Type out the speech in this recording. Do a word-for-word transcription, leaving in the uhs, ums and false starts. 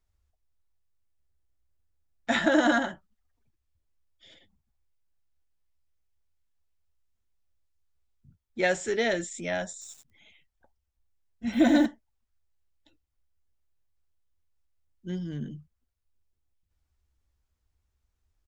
Yes, it is. Yes. Hmm.